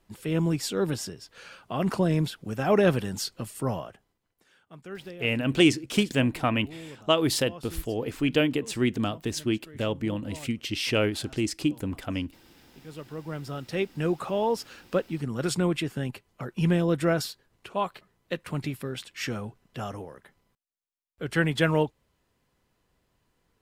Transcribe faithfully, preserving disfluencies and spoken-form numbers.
and Family Services on claims without evidence of fraud. On Thursday, in, and please keep them coming. Like we said before, if we don't get to read them out this week, they'll be on a future show, so please keep them coming. Because our program's on tape, no calls, but you can let us know what you think. Our email address, talk at twenty first show dot org. Attorney General